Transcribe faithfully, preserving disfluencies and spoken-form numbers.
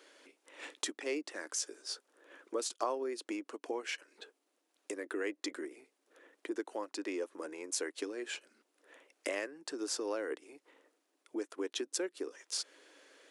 To pay taxes must always be proportioned, in a great degree, to the quantity of money in circulation, and to the celerity with which it circulates.